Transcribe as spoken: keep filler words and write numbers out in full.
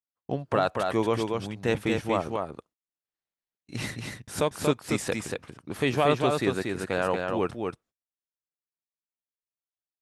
Um prato, um prato que eu gosto, que eu gosto muito, muito é feijoada. feijoada. Só que Só se eu te disser, feijoada estou acesa, que se calhar ao Porto.